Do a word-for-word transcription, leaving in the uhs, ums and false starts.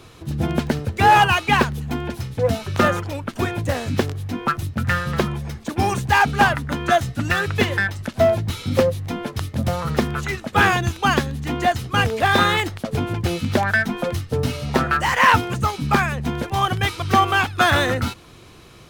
Girl I got, just won't quit then. She won't stop loving but just a little bit. She's fine as wine, she's just my kind. That apple is so fine, she wanna make me blow my mind.